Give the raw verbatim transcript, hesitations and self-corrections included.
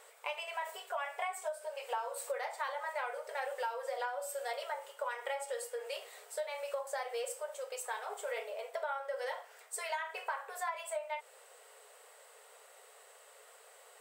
And ఇది మనకి contrast వస్తుంది బ్లౌజ్ కూడా. చాలా మంది అడుగుతున్నారు బ్లౌజ్ ఎలా వస్తుందని. మనకి కాంట్రాస్ట్ వస్తుంది. సో నేను మీకు ఒకసారి వేసుకొని చూపిస్తాను. చూడండి ఎంత బాగుందో కదా. సో ఇలాంటి పట్టు సారీస్ ఏంటంటే